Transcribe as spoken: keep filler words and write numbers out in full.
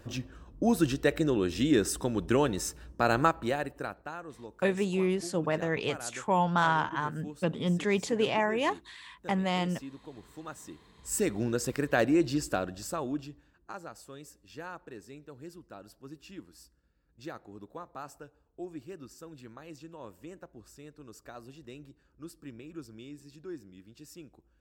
Overuse, or whether it's trauma um, an injury to the area, and then segundo a Secretaria de Estado de Saúde, as ações já apresentam resultados positivos. De acordo com a pasta, houve redução de mais de noventa por cento nos casos de dengue nos primeiros meses de dois mil e vinte e cinco,